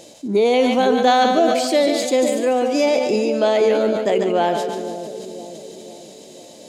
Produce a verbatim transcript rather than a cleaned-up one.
Niech wam da Bóg szczęście, zdrowie i majątek wasz.